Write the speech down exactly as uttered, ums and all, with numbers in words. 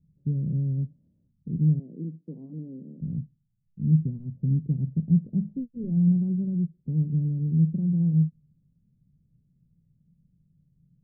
il, il suono mi piace, mi piace. È, è, sì, è una valvola di sfogo, lo, lo trovo